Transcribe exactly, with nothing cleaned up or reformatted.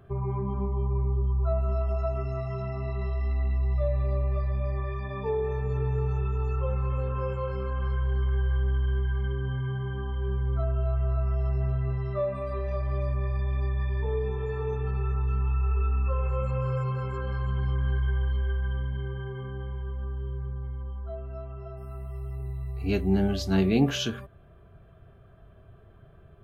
Jednym z największych